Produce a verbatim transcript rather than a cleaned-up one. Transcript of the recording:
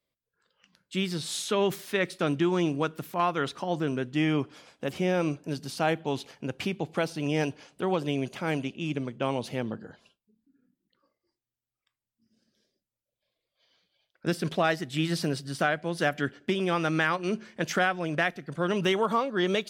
Jesus is so fixed on doing what the Father has called him to do that him and his disciples and the people pressing in, there wasn't even time to eat a McDonald's hamburger. This implies that Jesus and his disciples, after being on the mountain and traveling back to Capernaum, they were hungry. It makes